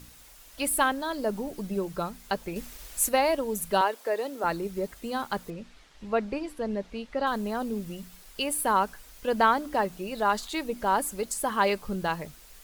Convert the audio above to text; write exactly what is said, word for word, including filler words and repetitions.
ਕਿਸਾਨਾਂ, ਲਘੂ ਉਦਯੋਗਾਂ ਅਤੇ ਸਵੈ ਰੋਜ਼ਗਾਰ ਕਰਨ ਵਾਲੇ ਵਿਅਕਤੀਆਂ ਅਤੇ ਵੱਡੇ ਸਨਅਤੀ ਘਰਾਣਿਆਂ ਨੂੰ ਵੀ ਇਹ ਸਾਖ ਪ੍ਰਦਾਨ ਕਰਕੇ ਰਾਸ਼ਟਰੀ ਵਿਕਾਸ ਵਿੱਚ ਸਹਾਇਕ ਹੁੰਦਾ ਹੈ।